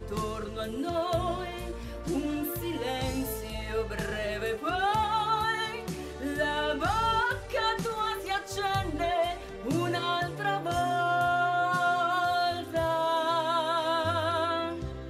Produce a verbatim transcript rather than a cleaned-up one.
Torno a noi un silenzio breve, poi la bocca tua si accende un'altra volta.